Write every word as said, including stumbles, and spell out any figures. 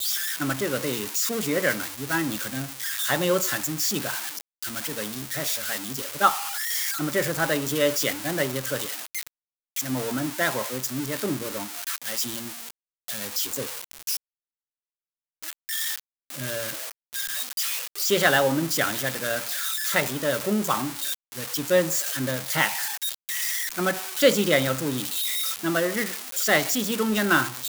那么这个对初学者呢，一般你可能还没有产生气感，那么这个一开始还理解不到。那么这是它的一些简单的一些特点。那么我们待会儿会从一些动作中来进行呃体会。呃，接下来我们讲一下这个太极的攻防，的 defense and attack。那么这几点要注意。那么日在技击中间呢，